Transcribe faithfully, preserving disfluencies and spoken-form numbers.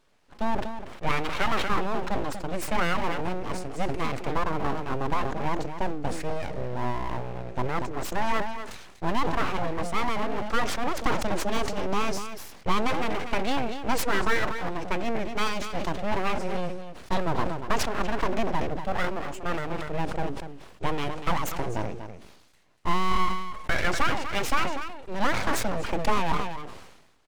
يعني خمس دول ممكن نستضيف فيها عدد من اساتذتنا اعتبارهم علماء كليات الطب في الجامعات المصريه، ونطرح المسألة للنقاش ونفتح تليفونات للناس، لأن احنا محتاجين نسمع بعض ومحتاجين نتناقش في تطوير هذه المبادرة. بشكر حضرتك جدا دكتور عمرو عثمان عميد كلية الطب جامعة الإسكندرية. آه يا صاحبي يا صاحبي نلخص الحكاية